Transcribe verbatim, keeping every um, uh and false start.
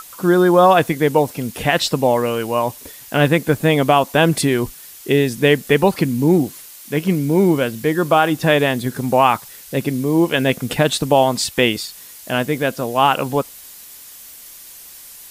really well. I think they both can catch the ball really well. And I think the thing about them two is they, they both can move. They can move as bigger body tight ends who can block. They can move and they can catch the ball in space. And I think that's a lot of what